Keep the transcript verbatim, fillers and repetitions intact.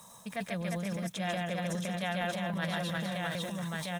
Fíjate, voy a escuchar, te voy a escuchar como más, como más,